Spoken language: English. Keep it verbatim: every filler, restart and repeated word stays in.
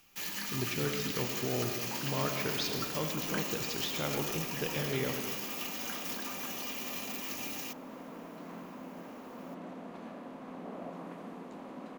The majority of Wall marchers and counter-protesters traveled into the area.